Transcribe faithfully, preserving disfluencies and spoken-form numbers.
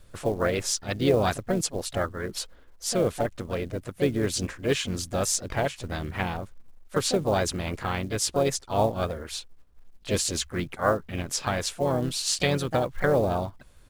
full race idealize the principal star groups so effectively that the figures and traditions thus attached to them have, for civilized mankind, displaced all others. Just as Greek art in its highest forms stands without parallel